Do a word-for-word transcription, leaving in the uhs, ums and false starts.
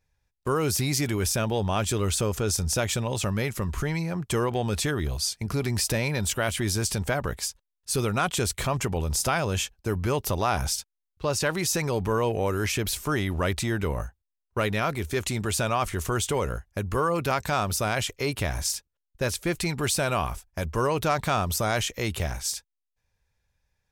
Burrow's easy-to-assemble modular sofas and sectionals are made from premium, durable materials, including stain and scratch-resistant fabrics. So they're not just comfortable and stylish, they're built to last. Plus, every single Burrow order ships free right to your door. Right now, get fifteen percent off your first order at burrow.com slash ACAST. That's fifteen percent off at burrow.com slash ACAST.